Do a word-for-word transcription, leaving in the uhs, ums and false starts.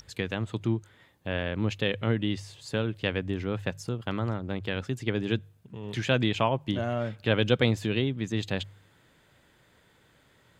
ce que t'aimes. Surtout, euh, moi, j'étais un des seuls qui avait déjà fait ça, vraiment, dans, dans les carrosseries. Tu sais, qui avait déjà mm. touché à des chars, puis ah ouais. qui avait déjà peinturé. Puis, tu sais, j'étais...